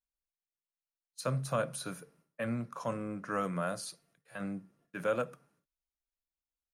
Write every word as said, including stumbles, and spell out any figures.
Some types of enchondromas can develop